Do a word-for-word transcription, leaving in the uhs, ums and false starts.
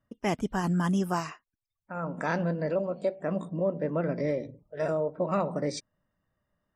ที่แปดที่ผ่านมานี่ว่าอ้าวการเพิ่นได้ลงมาเก็บแฟ้มข้อมูลไปหมดแล้วเด้แล้วพวกเฮาก็ได้